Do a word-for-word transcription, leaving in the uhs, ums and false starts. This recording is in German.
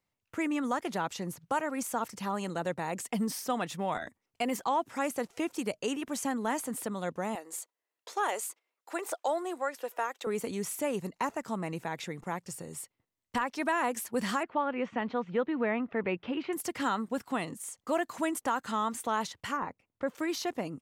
premium luggage options, buttery soft Italian leather bags, and so much more. And is all priced at fifty to eighty percent less than similar brands. Plus, Quince only works with factories that use safe and ethical manufacturing practices. Pack your bags with high-quality essentials you'll be wearing for vacations to come with Quince. Go to quince.com slash pack for free shipping